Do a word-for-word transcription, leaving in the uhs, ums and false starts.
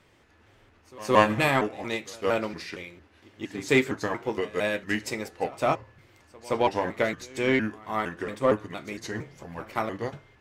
So I'm now on the external machine. You can see, for example, that their meeting has popped up. So what I'm going to do, I'm going to open that meeting from my calendar.